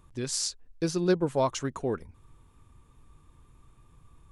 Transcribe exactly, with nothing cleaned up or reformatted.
This is a LibriVox recording.